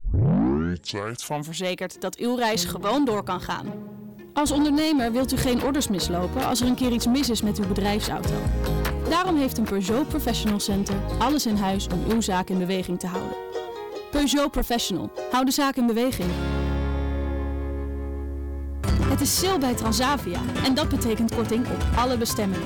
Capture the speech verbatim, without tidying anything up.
Weet van verzekerd dat uw reis gewoon door kan gaan. Als ondernemer wilt u geen orders mislopen als er een keer iets mis is met uw bedrijfsauto. Daarom heeft een Peugeot Professional Center alles in huis om uw zaak in beweging te houden. Peugeot Professional. Hou de zaak in beweging. Het is sale bij Transavia en dat betekent korting op alle bestemmingen.